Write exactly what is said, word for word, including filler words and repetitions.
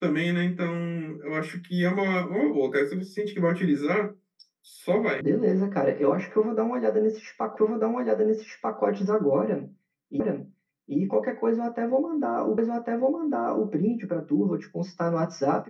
também, né? Então, eu acho que é uma, uma boa, cara. Se você sente que vai utilizar, só vai. Beleza, cara. Eu acho que eu vou dar uma olhada nesses pacotes, eu vou dar uma olhada nesses pacotes agora. E, e qualquer coisa eu até vou mandar, eu até vou mandar o print para tu, vou te consultar no WhatsApp.